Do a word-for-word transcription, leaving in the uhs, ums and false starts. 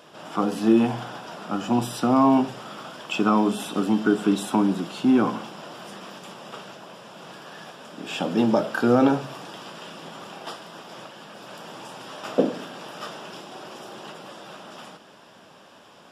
fazer a junção, tirar os, as imperfeições aqui, ó. Deixar bem bacana.